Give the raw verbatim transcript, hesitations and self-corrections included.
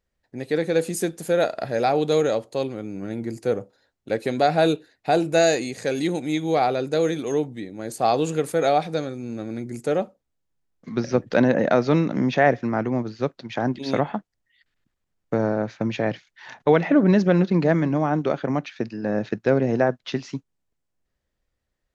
ان كده كده في ست فرق هيلعبوا دوري ابطال من من انجلترا. لكن بقى هل هل ده يخليهم يجوا على الدوري الاوروبي ما يصعدوش غير فرقة واحدة من من انجلترا؟ بالظبط، انا اظن مش عارف المعلومه بالظبط، مش عندي امم. بصراحه. ف- فمش عارف. هو الحلو بالنسبه لنوتنجهام ان هو عنده اخر ماتش في ال- في الدوري هيلاعب تشيلسي.